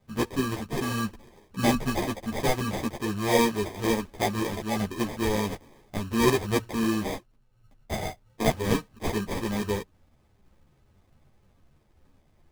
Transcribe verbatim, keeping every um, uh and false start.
This is in nineteen sixty-seven sixty war was hailed probably as one of Israel's uh, greatest victories uh, ever, since, you know, the